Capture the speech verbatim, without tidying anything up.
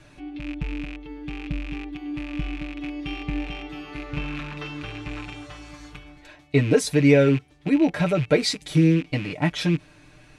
In this video, we will cover basic keying in the Action